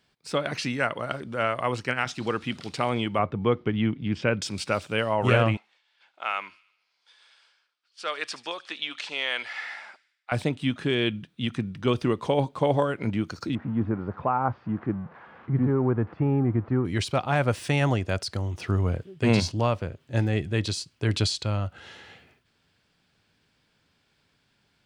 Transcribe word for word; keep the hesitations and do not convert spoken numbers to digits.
So actually, yeah, uh, I was going to ask you, what are people telling you about the book? But you you said some stuff there already. Yeah. Um, so it's a book that you can, I think you could you could go through a co- cohort and you could, you could use it as a class. You could you could do it with a team. You could do it your spouse. I have a family that's going through it. They mm. just love it, and they they just they're just. Uh,